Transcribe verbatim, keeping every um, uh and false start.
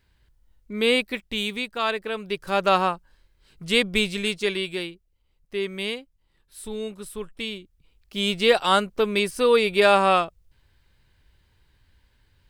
में इक T V कार्यक्रम दिक्खा दा हा जे बिजली चली गेई ते में सूंक सु'ट्टी की जे अंत मिस होई गेआ हा।